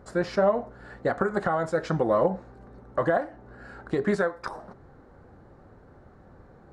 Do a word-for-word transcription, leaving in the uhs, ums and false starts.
this show? Yeah, put it in the comment section below. Okay? Okay, peace out.